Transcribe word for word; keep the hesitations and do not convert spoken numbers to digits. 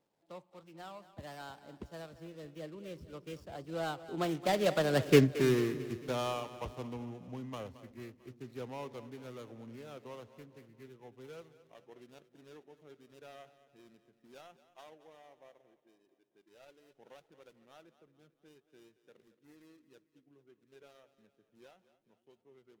todos coordinados para empezar a recibir el día lunes lo que es ayuda humanitaria para la gente que está pasando muy mal. Así que este llamado también a la comunidad, a toda la gente que quiere cooperar, a coordinar primero cosas de primera eh, necesidad, agua, barras de, de cereales, forraje para animales también se, se, se requiere y artículos de primera necesidad. Nosotros desde